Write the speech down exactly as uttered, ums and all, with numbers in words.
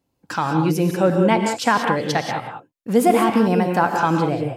com using code NEXTCHAPTER at checkout. Visit happy mammoth dot com today.